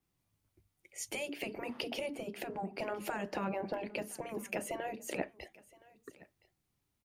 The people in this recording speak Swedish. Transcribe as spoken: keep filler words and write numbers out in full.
Stig fick mycket kritik för boken om företagen som lyckats minska sina utsläpp.